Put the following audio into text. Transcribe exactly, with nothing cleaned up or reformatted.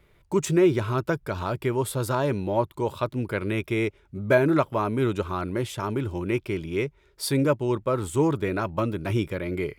کچھ نے یہاں تک کہا کہ وہ سزائے موت کو ختم کرنے کے بین الاقوامی رجحان میں شامل ہونے کے لیے سنگاپور پر زور دینا بند نہیں کریں گے۔